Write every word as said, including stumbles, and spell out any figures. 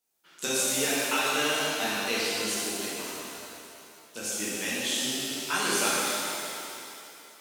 Dass wir alle ein echtes Problem haben. Dass wir Menschen allesamt